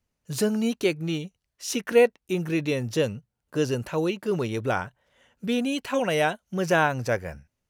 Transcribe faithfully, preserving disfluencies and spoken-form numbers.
जोंनि केकनि सिक्रेट इनग्रेडियेन्टजों गोजोनथावै गोमोयोब्ला, बेनि थावनाया मोजां जागोन।